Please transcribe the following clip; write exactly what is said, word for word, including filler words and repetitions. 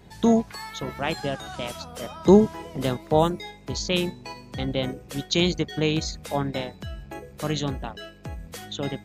two, so write there text that two, and then font the same, and then we change the place on the horizontal, so the